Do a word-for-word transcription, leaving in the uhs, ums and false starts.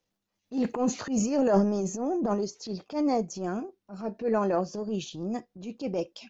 Ils construisirent leur maison dans le style canadien rappelant leurs origines du Québec.